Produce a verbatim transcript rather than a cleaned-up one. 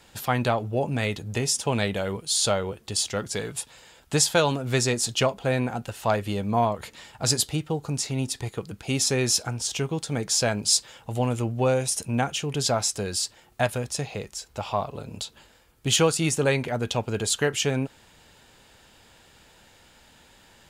Find out what made this tornado so destructive. This film visits Joplin at the five-year mark, as its people continue to pick up the pieces and struggle to make sense of one of the worst natural disasters ever to hit the heartland. Be sure to use the link at the top of the description.